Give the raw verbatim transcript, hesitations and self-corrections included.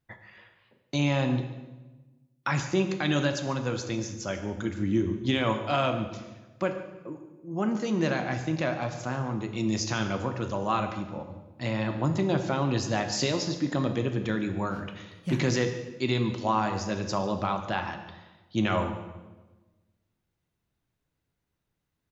And I think I know that's one of those things that's like, well, good for you, you know. Um, but one thing that I, I think I, I found in this time, and I've worked with a lot of people, and one thing I found is that sales has become a bit of a dirty word yeah. because it it implies that it's all about that, you know,